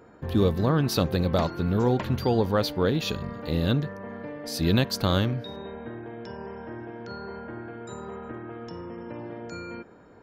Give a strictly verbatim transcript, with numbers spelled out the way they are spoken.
You have learned something about the neural control of respiration, and see you next time.